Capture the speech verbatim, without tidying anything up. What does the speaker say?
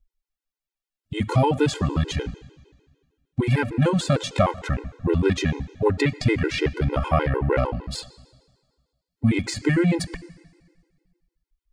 You call this religion? We have no such doctrine, religion, or dictatorship in the higher realms. We experience